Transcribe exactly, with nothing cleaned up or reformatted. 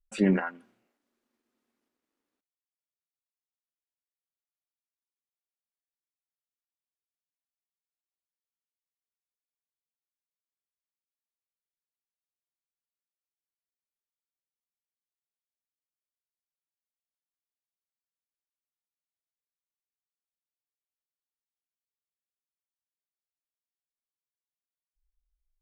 filmler mi?